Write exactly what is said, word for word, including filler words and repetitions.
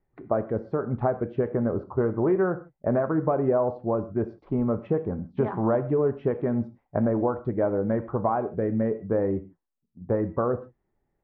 like a certain type of chicken that was clearly the leader, and everybody else was this team of chickens, just yeah. regular chickens, and they worked together and they provided, they made, they, they birthed